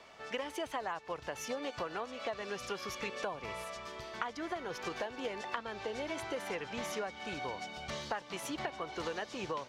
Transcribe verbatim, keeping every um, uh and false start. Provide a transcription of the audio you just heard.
gracias a la aportación económica de nuestros suscriptores. Ayúdanos tú también a mantener este servicio activo. Participa con tu donativo